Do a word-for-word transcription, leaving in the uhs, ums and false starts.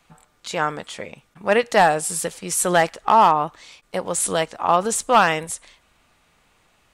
geometry. What it does is if you select all, it will select all the splines